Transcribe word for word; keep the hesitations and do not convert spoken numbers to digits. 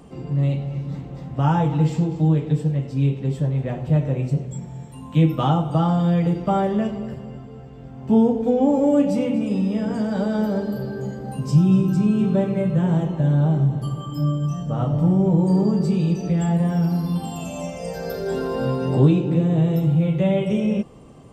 ને બા એટલે શું, પુ એટલે શું ને જી એટલે શું એની વ્યાખ્યા કરી છે કે બા બાળ પાલક, પુ પૂજનીય, જી જીવન દાતા, બાપુજી પ્યારા. કોઈ કહે ડેડી